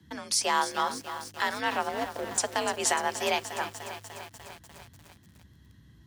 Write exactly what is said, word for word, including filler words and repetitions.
Anunciar el nom en una roda de premsa televisada en directe.